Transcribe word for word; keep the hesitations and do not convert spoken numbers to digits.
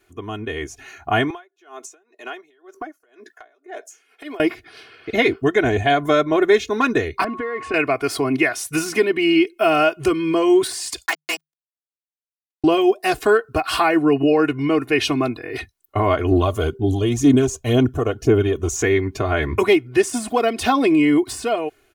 the Mondays. I'm Mike Johnson, and I'm here with my friend Kyle Getz. Hey, Mike. Hey, we're going to have a Motivational Monday. I'm very excited about this one. Yes, this is going to be uh, the most I think, low effort but high reward Motivational Monday. Oh, I love it. Laziness and productivity at the same time. Okay, this is what I'm telling you. So